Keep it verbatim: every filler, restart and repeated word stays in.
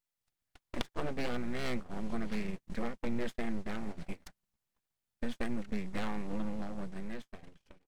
it's going to be on an angle. I'm going to be dropping this end down here. This end will be down a little lower than this end. So